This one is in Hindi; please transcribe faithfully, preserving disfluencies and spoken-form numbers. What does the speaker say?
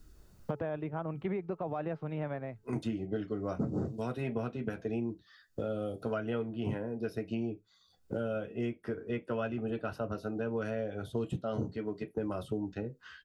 फतेह अली खान, उनकी भी एक दो कव्वालियां सुनी है मैंने। जी बिल्कुल, वाह, बहुत ही बहुत ही बेहतरीन कव्वालियां उनकी हैं। जैसे कि एक एक कव्वाली मुझे खासा पसंद है, वो है सोचता हूँ कि वो कितने मासूम थे।